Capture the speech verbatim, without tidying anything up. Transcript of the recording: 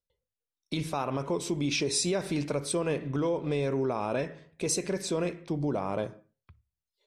Il farmaco subisce sia filtrazione glomerulare che secrezione tubulare.